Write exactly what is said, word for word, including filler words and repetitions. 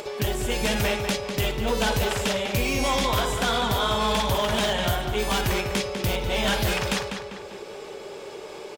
Deck no da te seguimos hasta